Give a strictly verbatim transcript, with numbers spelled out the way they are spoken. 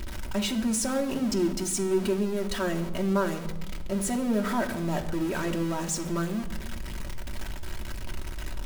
I should be sorry indeed to see you giving your time and mind and setting your heart on that pretty idle lass of mine.